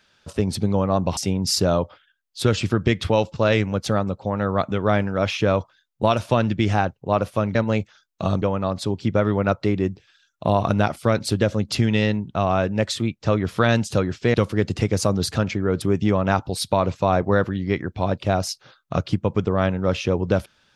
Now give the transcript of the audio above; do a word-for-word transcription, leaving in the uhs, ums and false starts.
things have been going on behind the scenes. So especially for Big twelve play and what's around the corner, the Ryan and Rush show, a lot of fun to be had, a lot of fun family um, going on. So we'll keep everyone updated uh, on that front. So definitely tune in uh, next week. Tell your friends, tell your fans. Don't forget to take us on those country roads with you on Apple, Spotify, wherever you get your podcasts. Uh, keep up with the Ryan and Rush show. We'll definitely